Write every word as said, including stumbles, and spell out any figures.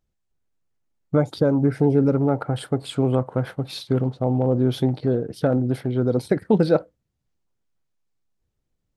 Ben kendi düşüncelerimden kaçmak için uzaklaşmak istiyorum. Sen bana diyorsun ki kendi düşüncelerine kalacaksın.